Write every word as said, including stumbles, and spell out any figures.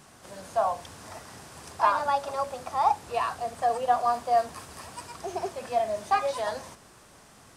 And so, kind of um, like an open cut? Yeah, and so we don't want them to get an infection.